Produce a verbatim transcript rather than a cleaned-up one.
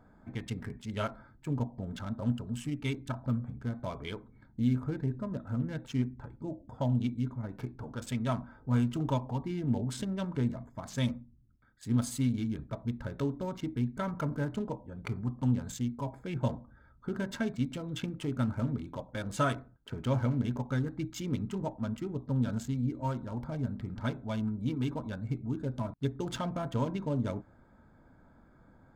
嘅政權之一，中國共產黨總書記習近平嘅代表。而佢哋今日喺呢一處提高抗議以及係祈禱嘅聲音，為中國嗰啲冇聲音嘅人發聲。史密斯議員特別提到多次被監禁嘅中國人權活動人士郭飛雄，佢嘅妻子張青最近喺美國病逝。除咗喺美國嘅一啲知名中國民主活動人士以外，猶太人團體維吾爾美國人協會嘅代表亦都參加咗呢個由